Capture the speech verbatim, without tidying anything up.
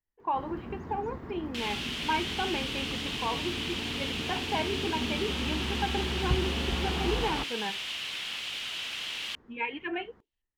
Psicólogos que são assim, né? Mas também tem psicólogos que eles percebem que naquele dia você está precisando desse tipo de acolhimento, né? E aí também